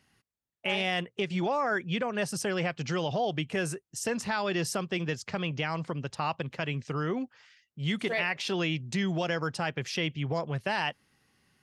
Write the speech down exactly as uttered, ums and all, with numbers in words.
And if you are, you don't necessarily have to drill a hole, because since how it is something that's coming down from the top and cutting through, you can right. actually do whatever type of shape you want with that.